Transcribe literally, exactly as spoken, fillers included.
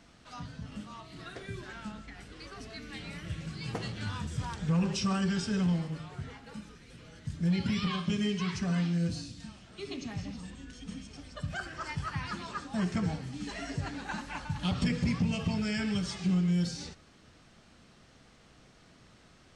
Don't try this at home. Many people have been injured trying this. You can try it at home. Hey, come on. I pick people up on the endless doing this.